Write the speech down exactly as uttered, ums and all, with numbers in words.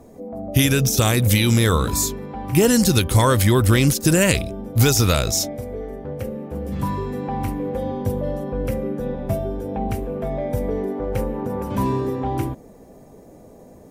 heated side view mirrors. Get into the car of your dreams today. Visit us.